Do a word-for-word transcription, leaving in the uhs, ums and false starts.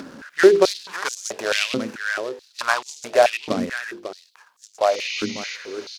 Your advice is good, my dear Alice, and I will be guided by it. By it.